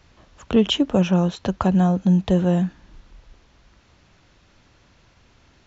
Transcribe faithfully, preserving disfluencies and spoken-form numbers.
включи пожалуйста канал нтв